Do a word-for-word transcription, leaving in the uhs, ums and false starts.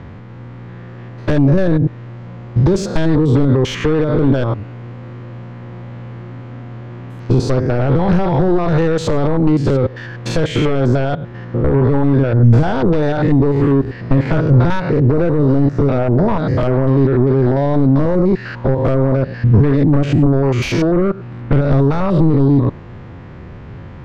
And then this angle is going to go straight up and down. Just like that. I don't have a whole lot of hair, so I don't need to texturize that. But we're going there. That way I can go through and cut the back at whatever length that I want. If I want to leave it really long and mowy, or if I want to bring it much more shorter, but it allows me to leave